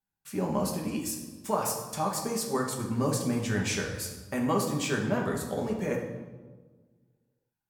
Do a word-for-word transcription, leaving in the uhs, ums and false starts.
Feel most at ease. Plus, Talkspace works with most major insurers, and most insured members only pay